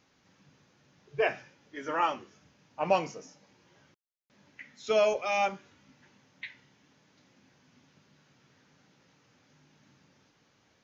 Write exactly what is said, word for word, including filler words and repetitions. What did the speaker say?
Death is around us, amongst us. So, um,